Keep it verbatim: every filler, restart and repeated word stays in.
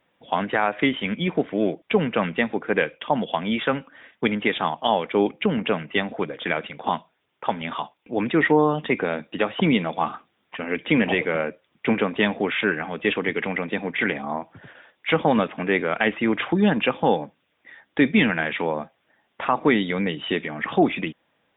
皇家飞行医护服务重症监护科的汤姆黄医生为您介绍澳洲重症监护的治疗情况。汤姆您好，我们就说这个比较幸运的话，就是进了这个重症监护室，然后接受这个重症监护治疗之后呢，从这个 I C U 出院之后，对病人来说，他会有哪些比方说后续的